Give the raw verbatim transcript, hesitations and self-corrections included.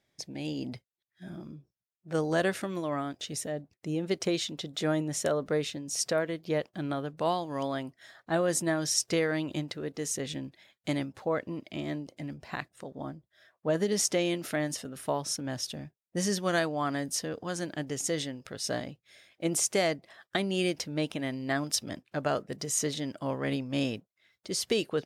it's made. Um, the letter from Laurent, she said, the invitation to join the celebration started yet another ball rolling. I was now staring into a decision, an important and an impactful one, whether to stay in France for the fall semester. This is what I wanted, so it wasn't a decision per se. Instead, I needed to make an announcement about the decision already made, to speak with